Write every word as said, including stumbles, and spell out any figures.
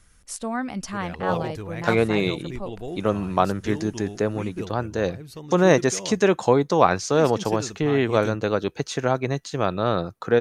Storm and Time allied were now 당연히 fighting for Pope. 이런 많은 빌드들 때문이기도 한데 이번에 이제 스킬들을 거의 또 안 써요. 뭐 저번 스킬 관련돼 가지고 패치를 하긴 했지만은 그래